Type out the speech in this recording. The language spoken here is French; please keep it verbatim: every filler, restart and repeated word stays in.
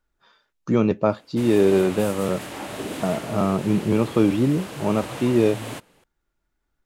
Puis on est parti euh, vers euh, un- un- une, une autre ville. On a pris euh,